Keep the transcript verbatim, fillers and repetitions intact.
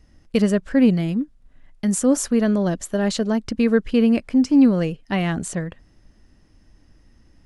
"It is a pretty name, and so sweet on the lips that I should like to be repeating it continually," I answered.